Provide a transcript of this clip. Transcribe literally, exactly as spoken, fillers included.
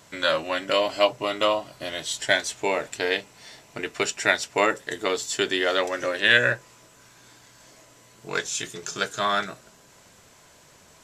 in the window, help window, and it's transport. Okay, when you push transport, it goes to the other window here, which you can click on